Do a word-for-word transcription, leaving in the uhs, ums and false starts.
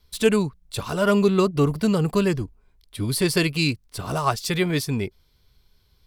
ఈ పోస్టరు చాలా రంగుల్లో దొరుకుతుందనుకోలేదు. చూసేసరికి చాలా ఆశ్చర్యం వేసింది.